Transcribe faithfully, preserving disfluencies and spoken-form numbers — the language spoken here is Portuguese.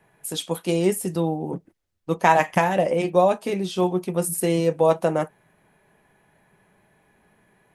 porque esse do, do cara a cara é igual aquele jogo que você bota na